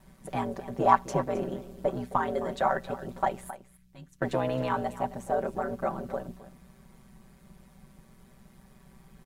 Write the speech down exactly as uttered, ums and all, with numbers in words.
and the activity that you find in the jar taking place. Thanks for joining me on this episode of Learn, Grow, and Bloom.